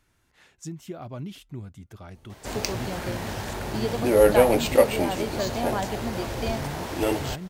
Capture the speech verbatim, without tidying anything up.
Sind hier aber nicht nur die drei Dutzend. There are no instructions with this tent. None.